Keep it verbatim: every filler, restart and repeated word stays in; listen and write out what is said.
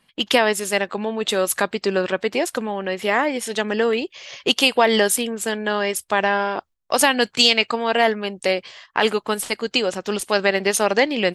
y que a veces eran como muchos capítulos repetidos, como uno decía, ay, eso ya me lo vi, y que igual Los Simpson no es para, o sea, no tiene como realmente algo consecutivo, o sea, tú los puedes ver en desorden y lo